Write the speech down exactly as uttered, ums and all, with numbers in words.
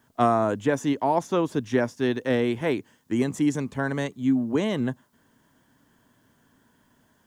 Uh, Jesse also suggested a, hey, the in-season tournament, you win